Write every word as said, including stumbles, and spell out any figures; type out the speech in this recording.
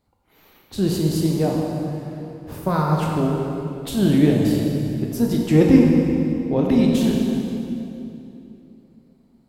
至心信要发出志愿心，自己决定，我立志